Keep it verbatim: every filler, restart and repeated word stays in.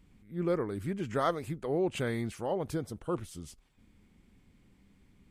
You literally, if you just drive and keep the oil change, for all intents and purposes,